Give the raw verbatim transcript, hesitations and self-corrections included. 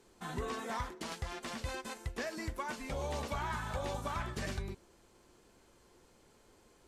Deliver the over, over.